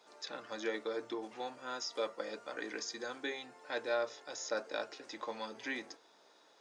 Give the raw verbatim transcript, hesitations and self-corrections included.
تنها جایگاه دوم هست و باید برای رسیدن به این هدف از سد اتلتیکو مادرید